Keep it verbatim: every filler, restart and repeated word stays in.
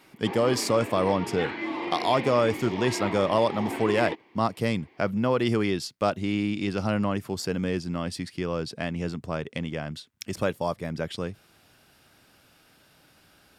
It goes so far on too. I go through the list and I go, I like number forty-eight, Mark Keane. I have no idea who he is, but he is one hundred ninety-four centimetres and ninety-six kilos, and he hasn't played any games. He's played five games, actually.